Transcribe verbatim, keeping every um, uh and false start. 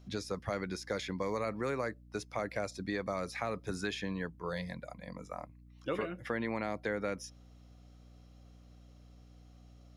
just a private discussion. But what I'd really like this podcast to be about is how to position your brand on Amazon. Okay. For, for anyone out there that's